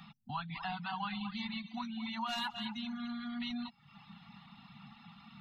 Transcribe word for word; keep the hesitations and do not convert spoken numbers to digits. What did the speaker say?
ولأبويه لكل واحد منهم